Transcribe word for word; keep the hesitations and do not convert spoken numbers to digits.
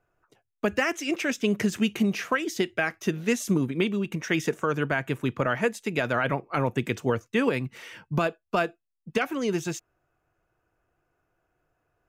But that's interesting because we can trace it back to this movie. Maybe we can trace it further back if we put our heads together. I don't I don't think it's worth doing. But but definitely there's a